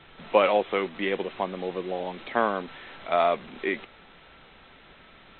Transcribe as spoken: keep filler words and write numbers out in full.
but also be able to fund them over the long term. Uh, it,